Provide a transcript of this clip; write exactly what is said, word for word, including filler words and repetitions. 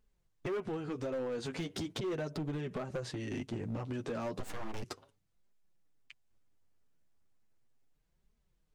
¿Qué me puedes contar vos de eso? ¿Qué, qué, qué era tu creepypasta así que más mío te ha dado tu favorito?